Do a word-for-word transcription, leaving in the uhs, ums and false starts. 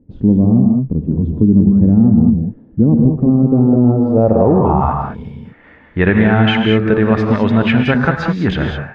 Slova proti Hospodinovu chrámu byla pokládána za rouhání. Jeremiáš byl tedy vlastně označen za kacíře.